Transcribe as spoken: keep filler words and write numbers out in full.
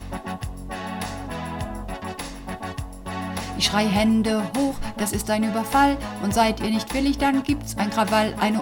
Ich schrei Hände hoch, das ist ein Überfall, und seid ihr nicht willig, dann gibt's ein Krawall, eine